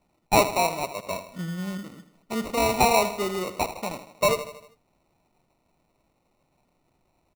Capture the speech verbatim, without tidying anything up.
Mm. And so how I do it at that point.